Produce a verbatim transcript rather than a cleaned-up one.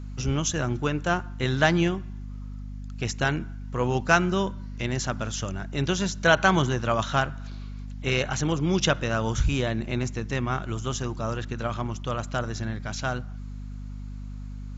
no se dan cuenta el daño que están provocando en esa persona. Entonces tratamos de trabajar, eh, hacemos mucha pedagogía en, en este tema, los dos educadores que trabajamos todas las tardes en el Casal.